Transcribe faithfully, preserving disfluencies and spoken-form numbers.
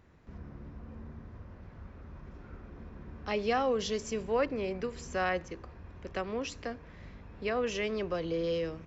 а я уже сегодня иду в садик потому что я уже не болею